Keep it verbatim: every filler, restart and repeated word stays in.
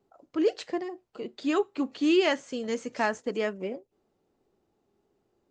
política, né? Que o que, que assim, nesse caso, teria a ver?